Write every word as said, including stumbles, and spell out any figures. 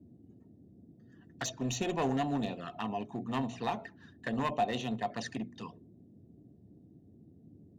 Es conserva una moneda amb el cognom Flac que no apareix en cap escriptor.